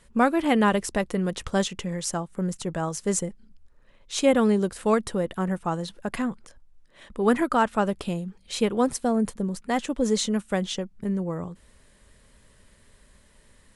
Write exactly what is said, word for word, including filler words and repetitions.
Margaret had not expected much pleasure to herself from Mister Bell's visit. She had only looked forward to it on her father's account. But when her godfather came, she at once fell into the most natural position of friendship in the world.